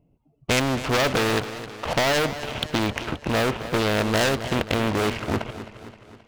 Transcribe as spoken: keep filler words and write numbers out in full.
In Brothers, Clyde speaks mostly in American English with